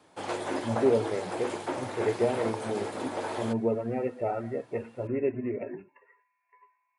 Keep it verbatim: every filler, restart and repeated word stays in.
Naturalmente, anche le gare in multi fanno guadagnare taglia per salire di livello.